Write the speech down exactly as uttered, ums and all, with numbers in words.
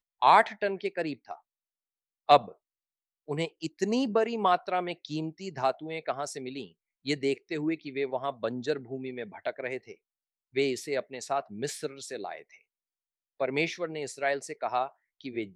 आठ टन के करीब था। अब उन्हें इतनी बड़ी मात्रा में कीमती धातुएं कहां से मिली, ये देखते हुए कि वे वहां बंजर भूमि में भटक रहे थे, वे इसे अपने साथ मिस्र से लाए थे। परमेश्वर ने इस्राएल से कहा कि वे